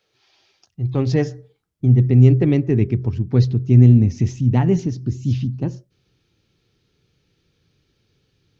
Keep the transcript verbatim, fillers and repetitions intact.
Entonces, independientemente de que, por supuesto, tienen necesidades específicas